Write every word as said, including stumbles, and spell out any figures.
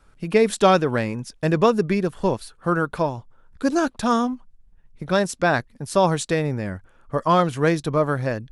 He gave Star the reins, and above the beat of hoofs heard her call, "Good luck, Tom!" He glanced back and saw her standing there, her arms raised above her head,